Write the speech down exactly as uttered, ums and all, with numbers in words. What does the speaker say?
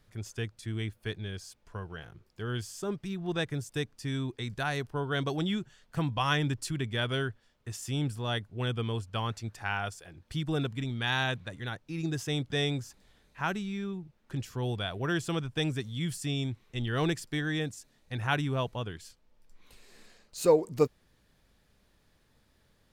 can stick to a fitness program. There are some people that can stick to a diet program, but when you combine the two together, it seems like one of the most daunting tasks, and people end up getting mad that you're not eating the same things. How do you control that? What are some of the things that you've seen in your own experience, and how do you help others? So the